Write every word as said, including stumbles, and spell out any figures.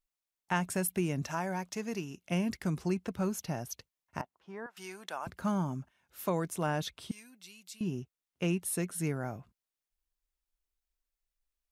Access the entire activity and complete the post test at peerview.com forward slash QGG860.